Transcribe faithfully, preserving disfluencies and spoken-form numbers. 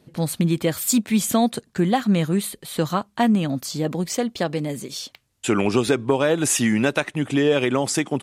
Réponse militaire si puissante que l'armée russe sera anéantie. À Bruxelles, Pierre Benazé. Selon Josep Borrell, si une attaque nucléaire est lancée contre